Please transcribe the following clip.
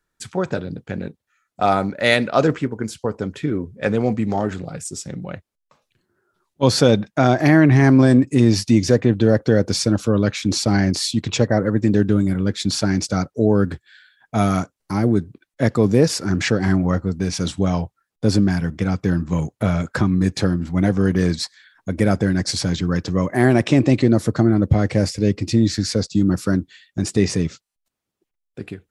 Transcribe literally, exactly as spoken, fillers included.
support that independent. Um, and other people can support them too, and they won't be marginalized the same way. Well said. Uh, Aaron Hamlin is the executive director at the Center for Election Science. You can check out everything they're doing at election science dot org. Uh, I would echo this. I'm sure Aaron will echo this as well. Doesn't matter. Get out there and vote. Uh, come midterms, whenever it is, uh, get out there and exercise your right to vote. Aaron, I can't thank you enough for coming on the podcast today. Continued success to you, my friend, and stay safe. Thank you.